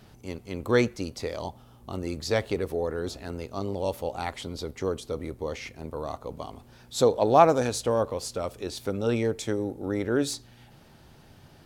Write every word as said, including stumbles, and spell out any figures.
in, in great detail on the executive orders and the unlawful actions of George W. Bush and Barack Obama. So a lot of the historical stuff is familiar to readers.